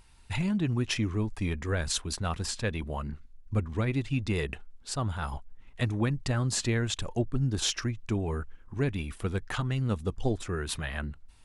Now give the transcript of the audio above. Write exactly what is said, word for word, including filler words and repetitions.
The hand in which he wrote the address was not a steady one, but write it he did, somehow, and went downstairs to open the street door, ready for the coming of the poulterer's man.